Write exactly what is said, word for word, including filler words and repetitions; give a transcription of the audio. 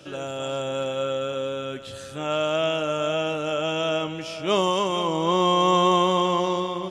فلک خم شد